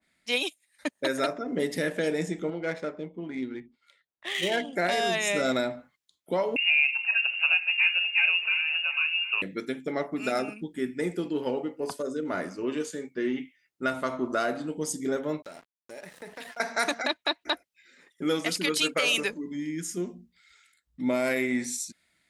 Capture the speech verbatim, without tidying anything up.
Sim. Exatamente, referência em como gastar tempo livre. Vem cá, Ai, ai. Sana, qual eu tenho que tomar cuidado, Uhum. porque nem todo hobby eu posso fazer mais. Hoje eu sentei na faculdade e não consegui levantar, né. Não sei Acho se que eu te você passa entendo. por isso, mas